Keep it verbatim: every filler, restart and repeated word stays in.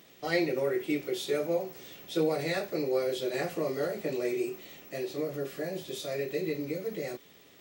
in order to keep us civil. So what happened was an Afro-American lady and some of her friends decided they didn't give a damn.